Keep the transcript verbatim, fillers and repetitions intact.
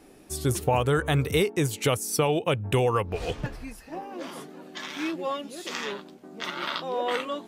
his father, and it is just so adorable. At his house. He wants you. Oh, look